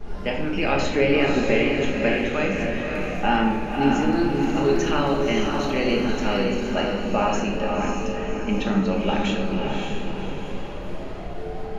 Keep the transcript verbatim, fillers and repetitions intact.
Definitely Australia is a very better choice. Um, New Zealand hotel and Australian hotel is like vastly different in terms of luxury.